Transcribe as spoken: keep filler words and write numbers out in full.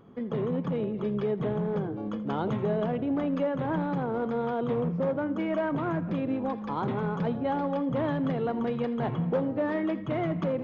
கைதிங்கதான் நாங்க அடிமைங்கதான் நாளும் சுதந்திரமா திரிவோம். ஆனா ஐயா உங்க நிலைமை என்ன உங்களுக்கு தெரியும்?